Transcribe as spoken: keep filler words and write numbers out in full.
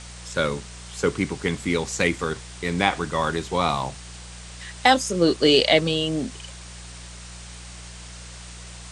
So, so people can feel safer in that regard as well. Absolutely. I mean,